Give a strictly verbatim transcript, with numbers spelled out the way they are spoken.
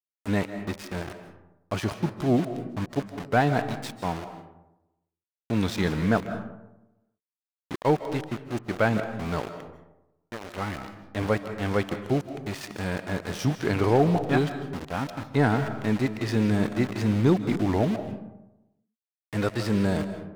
Nee, dit, uh, als je goed proeft, dan proeft er bijna iets van condenseerde melk. Je ogen dicht doet, proef je bijna melk. En wat, en wat je proeft is uh, uh, zoet en romig dus. Ja, inderdaad. Ja, en dit is een, uh, dit is een milky oolong. En dat is een... Uh,